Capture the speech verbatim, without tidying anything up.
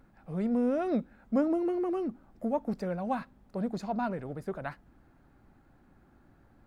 เฮ้ยมึงมึงมึงมึงมึงมึงกูว่ากูเจอแล้วว่ะตัวนี้กูชอบมากเลยเดี๋ยวกูไปซื้อก่อนนะ